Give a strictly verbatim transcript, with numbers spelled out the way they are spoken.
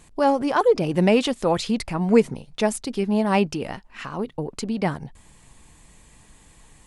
Well, the other day the Major thought he'd come with me, just to give me an idea how it ought to be done.